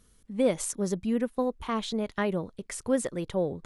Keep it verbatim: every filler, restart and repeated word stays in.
This was a beautiful, passionate idyll, exquisitely told.